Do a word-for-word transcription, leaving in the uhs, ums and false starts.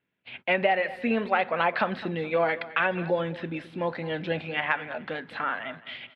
And that it seems like when I come to New York, I'm going to be smoking and drinking and having a good time.